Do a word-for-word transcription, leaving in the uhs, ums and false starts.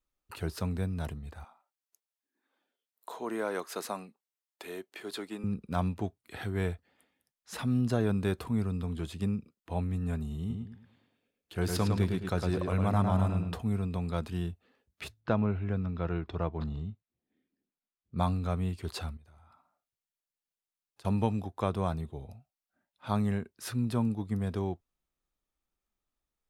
결성된 날입니다. 코리아 역사상 대표적인 남북 해외 삼 자 연대 통일운동 조직인 범민련이 결성되기까지 얼마나 많은 통일운동가들이 피땀을 흘렸는가를 돌아보니 망감이 교차합니다. 전범국가도 아니고 항일 승전국임에도